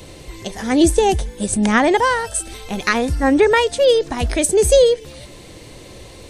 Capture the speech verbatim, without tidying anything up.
If Honey's dick is not in a box and I'm under my tree by Christmas Eve,